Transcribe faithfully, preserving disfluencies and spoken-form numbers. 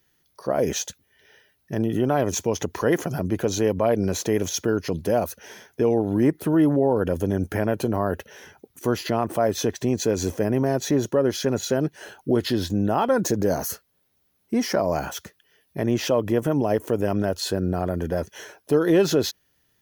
Christ. And you're not even supposed to pray for them because they abide in a state of spiritual death. They will reap the reward of an impenitent heart. First John five sixteen says, if any man see his brother sin a sin which is not unto death, he shall ask, and he shall give him life for them that sin not unto death. There is a